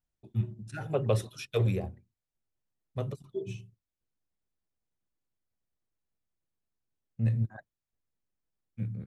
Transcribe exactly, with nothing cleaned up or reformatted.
لا ما اتبسطوش قوي يعني. ما اتبسطوش. ن- ن-